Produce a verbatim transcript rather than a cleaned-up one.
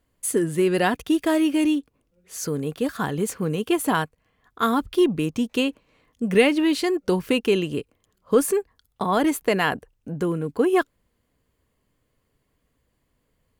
اس زیورات کی کاریگری سونے کے خالص ہونے کے ساتھ آپ کی بیٹی کے گریجویشن تحفے کے لیے حسن اور استناد دونوں کو یکجا